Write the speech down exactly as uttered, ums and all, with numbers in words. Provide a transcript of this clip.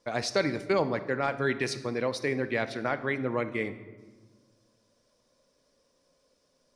I study the film, like they're not very disciplined. They don't stay in their gaps. They're not great in the run game.